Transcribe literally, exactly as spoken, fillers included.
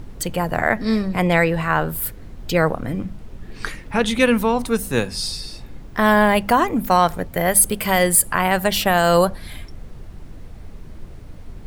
together. Mm. And there you have Dear Woman. How'd you get involved with this? Uh, I got involved with this because I have a show